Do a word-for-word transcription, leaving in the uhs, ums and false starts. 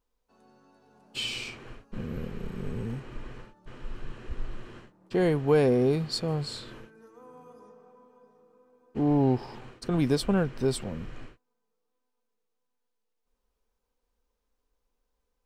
Jerry Way. So it's... Ooh. It's gonna be this one or this one?